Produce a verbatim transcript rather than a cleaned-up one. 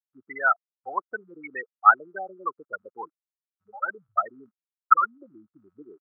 കിട്ടിയ ഹോട്ടൽ മുറിയിലെ അലങ്കാരങ്ങളൊക്കെ കണ്ടപ്പോൾ ഞാനും ഭാര്യയും കണ്ണു നീക്കി നിന്നുപോയി.